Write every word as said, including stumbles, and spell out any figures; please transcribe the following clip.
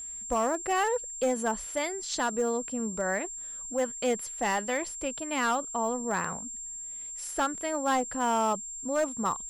Beauregard is a thin, shabby-looking bird with its feathers sticking out all around, something like a live moth.